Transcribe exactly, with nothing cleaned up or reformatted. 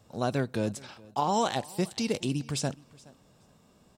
leather goods, all at fifty to eighty percent